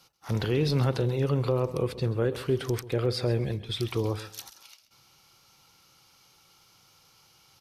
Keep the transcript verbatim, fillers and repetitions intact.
Andresen hat ein Ehrengrab auf dem Waldfriedhof Gerresheim in Düsseldorf.